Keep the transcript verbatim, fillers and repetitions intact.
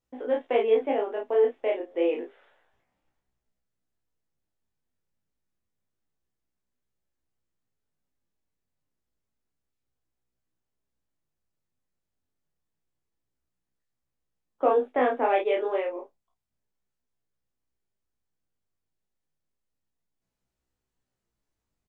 Es una experiencia que no te puedes perder. Constanza Valle Nuevo.